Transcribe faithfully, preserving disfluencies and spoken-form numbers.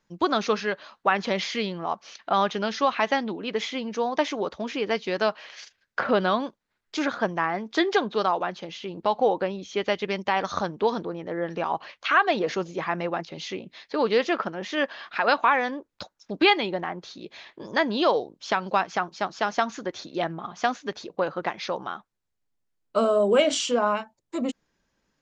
不能说是完全适应了，呃，只能说还在努力的适应中。但是我同时也在觉得，可能就是很难真正做到完全适应。包括我跟一些在这边待了很多很多年的人聊，他们也说自己还没完全适应。所以我觉得这可能是海外华人普遍的一个难题。嗯那你有相关相相相相似的体验吗？相似的体会和感受吗？呃，我也是啊。